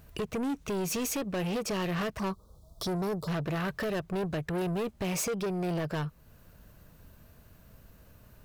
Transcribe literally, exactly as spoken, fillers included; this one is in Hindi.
इतनी तेजी से बढ़े जा रहा था कि मैं घबराकर अपने बटुए में पैसे गिनने लगा।